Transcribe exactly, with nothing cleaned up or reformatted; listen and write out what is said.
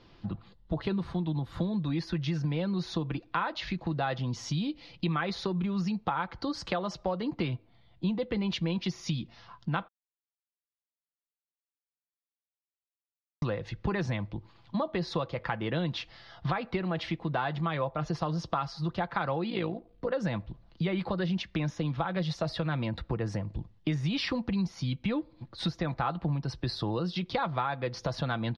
Porque, no fundo, no fundo, isso diz menos sobre a dificuldade em si e mais sobre os impactos que elas podem ter. Independentemente se na leve. Por exemplo, uma pessoa que é cadeirante vai ter uma dificuldade maior para acessar os espaços do que a Carol e eu, por exemplo. E aí, quando a gente pensa em vagas de estacionamento, por exemplo, existe um princípio sustentado por muitas pessoas de que a vaga de estacionamento